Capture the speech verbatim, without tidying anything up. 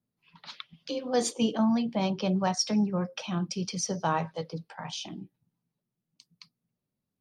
It was the only bank in western York County to survive the Depression.